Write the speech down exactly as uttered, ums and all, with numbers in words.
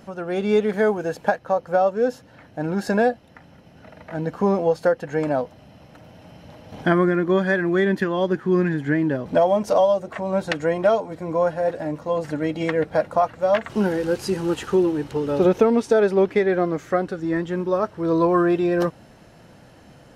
of the radiator here with this petcock valve is and loosen it, and the coolant will start to drain out. And we're going to go ahead and wait until all the coolant is drained out. Now once all of the coolant is drained out, we can go ahead and close the radiator petcock valve. Alright, let's see how much coolant we pulled out. So the thermostat is located on the front of the engine block with a lower radiator.